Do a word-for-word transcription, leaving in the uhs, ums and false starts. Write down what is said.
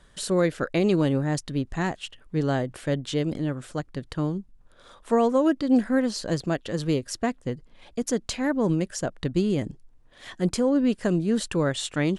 Sorry for anyone who has to be patched, relied Fred Jim in a reflective tone. For although it didn't hurt us as much as we expected, it's a terrible mix-up to be in. Until we become used to our strange